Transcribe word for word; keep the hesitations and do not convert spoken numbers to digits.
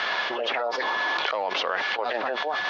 Charles. Oh, I'm sorry. fourteen ten four.